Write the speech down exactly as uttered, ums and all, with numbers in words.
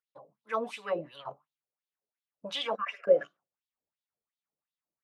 容须为鱼了。你这句话是对的。